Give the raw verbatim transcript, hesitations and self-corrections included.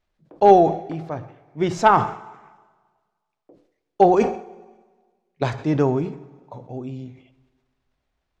ô y phẩy. Vì sao? ô ích là tia đối của ô y.